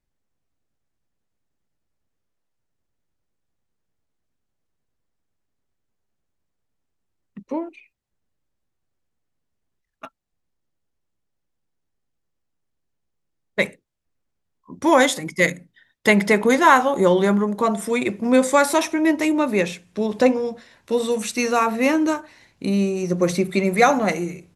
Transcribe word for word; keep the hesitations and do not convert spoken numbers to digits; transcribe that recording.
Pois. Bem, pois, tem que ter, tem que ter cuidado. Eu lembro-me quando fui, como eu foi, só experimentei uma vez. Pu- Tenho, pus o vestido à venda e depois tive que ir enviá-lo, não é?